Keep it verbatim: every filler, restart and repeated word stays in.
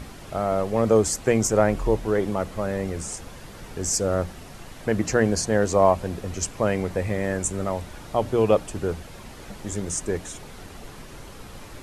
Uh, one of those things that I incorporate in my playing is is uh, maybe turning the snares off and, and just playing with the hands, and then I'll I'll build up to the using the sticks.